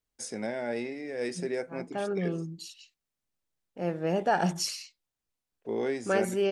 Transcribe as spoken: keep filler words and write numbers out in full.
né? Aí, aí seria com tristeza. Exatamente. É verdade. Pois é. Mas e